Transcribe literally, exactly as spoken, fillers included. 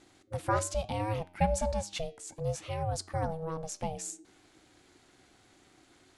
The frosty air had crimsoned his cheeks, and his hair was curling round his face.